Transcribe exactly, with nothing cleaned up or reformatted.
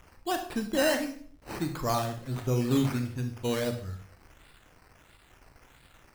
What today? He cried as though losing him forever.